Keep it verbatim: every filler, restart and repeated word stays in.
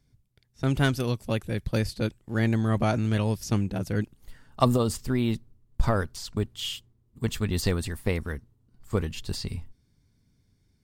Sometimes it looks like they placed a random robot in the middle of some desert. Of those three parts, which which would you say was your favorite footage to see?